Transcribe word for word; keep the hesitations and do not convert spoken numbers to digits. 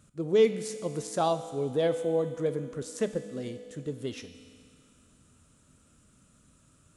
The Whigs of the South were therefore driven precipitately to division.